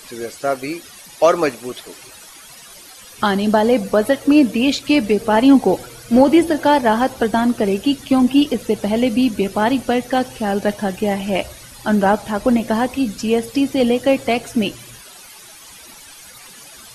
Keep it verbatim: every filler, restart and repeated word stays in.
अर्थव्यवस्था भी और मजबूत होगी। आने वाले बजट में देश के व्यापारियों को मोदी सरकार राहत प्रदान करेगी, क्योंकि इससे पहले भी व्यापारी वर्ग का ख्याल रखा गया है। अनुराग ठाकुर ने कहा कि जीएसटी से लेकर टैक्स में